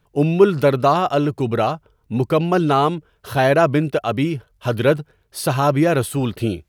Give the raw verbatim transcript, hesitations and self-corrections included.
ام الدرداء الکبریٰ مکمل نام خیرہ بنت ابی حدرد صحابیہ رسول تھیں.